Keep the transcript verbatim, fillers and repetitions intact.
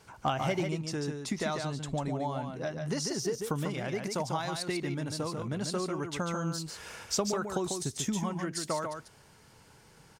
Uh, heading, uh, heading into two thousand twenty-one, uh, this, this is it for me. me. I think I it's think Ohio State, State and Minnesota. Minnesota, Minnesota returns somewhere, somewhere close to two hundred starts. starts.